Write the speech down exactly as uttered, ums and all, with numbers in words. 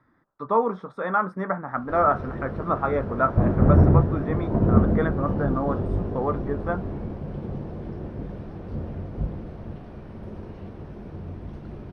تطور الشخصيه، أي نعم سنيب احنا حبيناه عشان احنا اكتشفنا الحقيقه كلها في الاخر، بس برضه جيمي انا بتكلم في نقطه ان هو شخصيته اتطورت جدا.